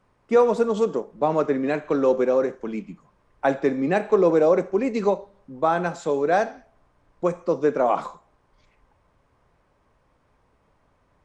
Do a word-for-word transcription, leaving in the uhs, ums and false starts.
¿Qué vamos a hacer nosotros? Vamos a terminar con los operadores políticos. Al terminar con los operadores políticos, van a sobrar puestos de trabajo.